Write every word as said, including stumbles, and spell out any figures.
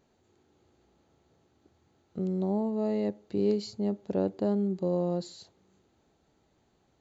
новая песня про донбасс